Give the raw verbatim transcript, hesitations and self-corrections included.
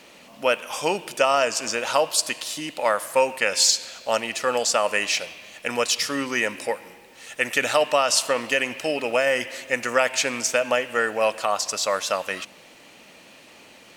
What hope does is it helps to keep our focus on eternal salvation and what's truly important, and can help us from getting pulled away in directions that might very well cost us our salvation.